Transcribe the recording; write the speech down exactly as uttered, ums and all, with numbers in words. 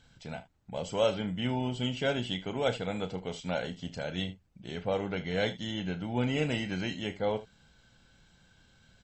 Tuna, masu wa'azin biyu sun share shekaru ashirin da takwas suna aiki tare da ya faro daga yaƙi da duk wani yanayi da zai iya kawo